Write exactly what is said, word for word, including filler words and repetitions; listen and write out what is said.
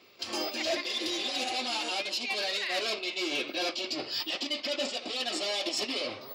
Kama ameshikwa na roho nini ndio kitu, lakini kabla sijapeana zawadi, si ndio?